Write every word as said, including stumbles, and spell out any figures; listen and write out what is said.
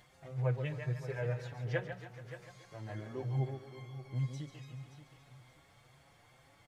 On voit bien que c'est la version Jump. On a le logo mythique